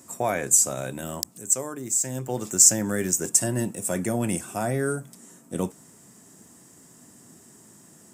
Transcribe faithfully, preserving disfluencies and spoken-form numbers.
quiet side. Now, it's already sampled at the same rate as the Tenant. If I go any higher, it'll